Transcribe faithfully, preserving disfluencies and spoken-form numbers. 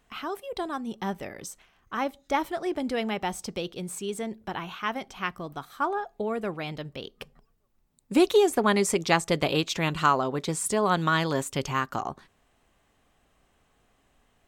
How have you done on the others? I've definitely been doing my best to bake in season, but I haven't tackled the challah or the random bake. Vicky is the one who suggested the eight strand challah, which is still on my list to tackle.